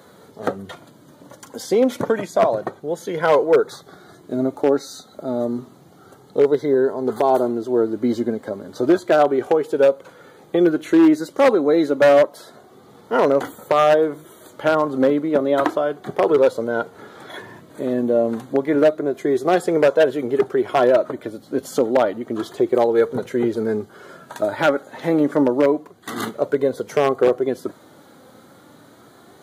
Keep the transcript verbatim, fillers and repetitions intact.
Um, it seems pretty solid. We'll see how it works. And then, of course, um, over here on the bottom is where the bees are going to come in. So this guy will be hoisted up into the trees. This probably weighs about, I don't know, five pounds maybe on the outside. Probably less than that. And um, we'll get it up in the trees. The nice thing about that is you can get it pretty high up because it's, it's so light. You can just take it all the way up in the trees and then uh, have it hanging from a rope up against a trunk or up against the